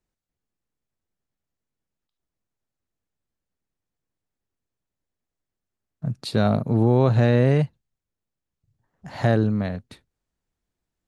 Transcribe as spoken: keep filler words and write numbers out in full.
अच्छा, वो है हेलमेट।